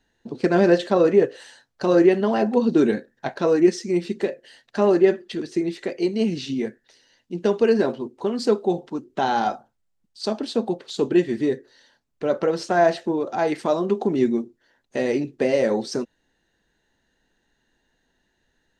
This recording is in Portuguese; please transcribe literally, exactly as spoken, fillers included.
Porque, na verdade, caloria, caloria não é gordura. A caloria significa, caloria tipo, significa energia. Então, por exemplo, quando o seu corpo tá só para o seu corpo sobreviver, para para você estar, tipo, aí falando comigo, é, em pé ou